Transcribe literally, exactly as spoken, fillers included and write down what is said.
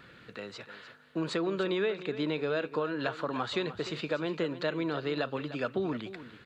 competencia. Un segundo nivel que tiene que ver con la formación específicamente en términos de la política pública.